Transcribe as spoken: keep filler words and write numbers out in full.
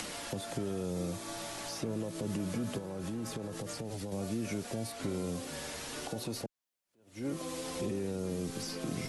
Je pense que euh, si on n'a pas de but dans la vie, si on n'a pas de sens dans la vie, je pense que qu'on se sent perdu. Et euh,